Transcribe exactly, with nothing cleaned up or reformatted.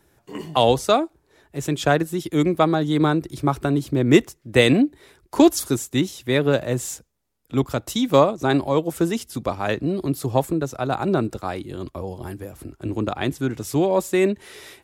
Außer es entscheidet sich irgendwann mal jemand, ich mache da nicht mehr mit, denn kurzfristig wäre es lukrativer, seinen Euro für sich zu behalten und zu hoffen, dass alle anderen drei ihren Euro reinwerfen. In Runde eins würde das so aussehen,